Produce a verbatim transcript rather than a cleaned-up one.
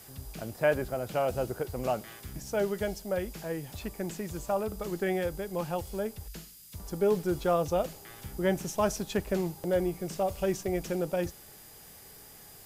And Ted is going to show us how to cook some lunch. So we're going to make a chicken Caesar salad, but we're doing it a bit more healthily. To build the jars up, we're going to slice the chicken and then you can start placing it in the base.